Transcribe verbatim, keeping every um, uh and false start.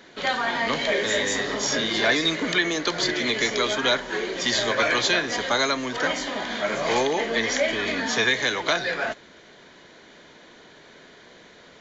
¿no? Eh, si hay un incumplimiento, pues se tiene que clausurar, si eso que procede, se paga la multa o este, se deja el local.